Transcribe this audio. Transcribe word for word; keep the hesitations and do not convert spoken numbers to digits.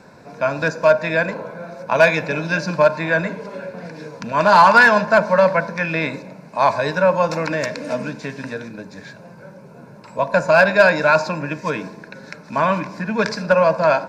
Congress party కానీ అలాగే Telugu Desam party కానీ మన ఆదాయం అంతా కూడా పట్టుకెళ్ళి ఆ హైదరాబాద్లోనే అభివృద్ధి చేయడం జరిగింది అధ్యక్ష. ఒక్కసారిగా ఈ రాష్ట్రం విడిపోయి మనం తిరిగి వచ్చిన తర్వాత